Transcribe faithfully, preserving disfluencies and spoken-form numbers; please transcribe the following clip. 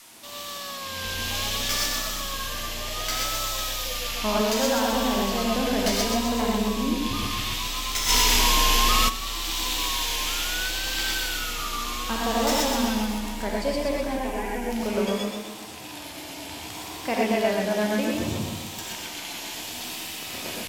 Oillo bago కలిసేందుకు కడిగేములన్నీ ఆ తర్వాత మనం కట్ చేసి పెట్టుకున్న టమాటా ముక్కలు కర్రీలో వేద్దామండి.